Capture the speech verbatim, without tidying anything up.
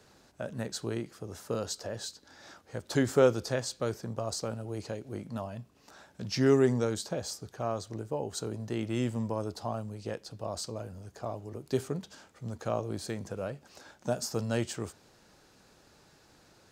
uh, next week for the first test. We have two further tests, both in Barcelona, week eight, week nine. And during those tests, the cars will evolve. So indeed, even by the time we get to Barcelona, the car will look different from the car that we've seen today. That's the nature of